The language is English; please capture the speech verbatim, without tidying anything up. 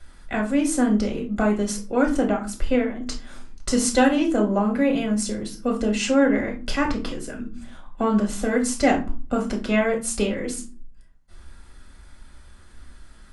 every Sunday by this Orthodox parent to study the longer answers of the shorter catechism on the third step of the garret stairs.